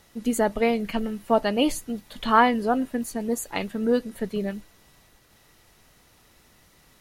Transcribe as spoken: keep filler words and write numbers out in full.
Mit dieser Brillen kann man vor der nächsten totalen Sonnenfinsternis ein Vermögen verdienen.